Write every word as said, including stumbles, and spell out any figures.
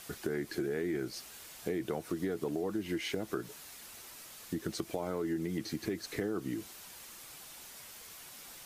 birthday today is, hey, don't forget, the Lord is your shepherd. He can supply all your needs. He takes care of you.